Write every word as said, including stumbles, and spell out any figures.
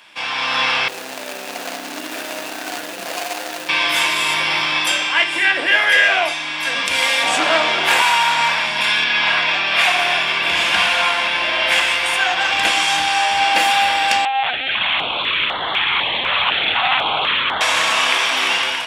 I can't hear you!